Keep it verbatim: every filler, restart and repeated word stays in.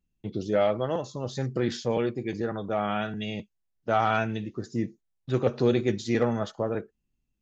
entusiasmano, sono sempre i soliti che girano da anni, da anni, di questi giocatori che girano una squadra